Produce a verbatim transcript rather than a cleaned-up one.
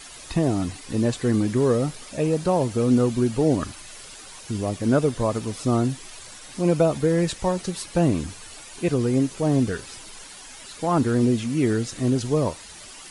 town, in Estremadura, a hidalgo nobly born, who, like another prodigal son, went about various parts of Spain, Italy, and Flanders, squandering his years and his wealth.